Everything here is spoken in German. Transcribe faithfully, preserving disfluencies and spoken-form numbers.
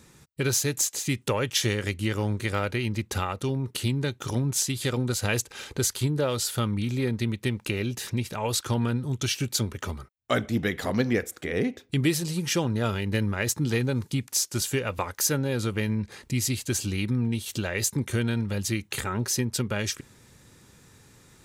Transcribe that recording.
Ja, das setzt die deutsche Regierung gerade in die Tat um. Kindergrundsicherung, das heißt, dass Kinder aus Familien, die mit dem Geld nicht auskommen, Unterstützung bekommen. Und die bekommen jetzt Geld? Im Wesentlichen schon, ja. In den meisten Ländern gibt's das für Erwachsene, also wenn die sich das Leben nicht leisten können, weil sie krank sind zum Beispiel.